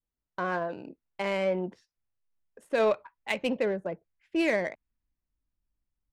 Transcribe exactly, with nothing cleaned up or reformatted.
Um, and so I think there was like fear